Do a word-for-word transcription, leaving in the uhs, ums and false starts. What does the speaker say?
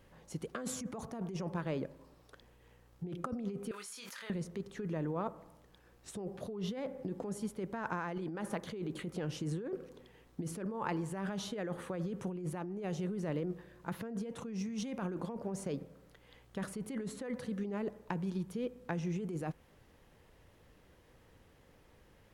C'était insupportable des gens pareils. Mais comme il était aussi très respectueux de la loi, son projet ne consistait pas à aller massacrer les chrétiens chez eux, mais seulement à les arracher à leur foyer pour les amener à Jérusalem afin d'y être jugés par le Grand Conseil, car c'était le seul tribunal habilité à juger des affaires.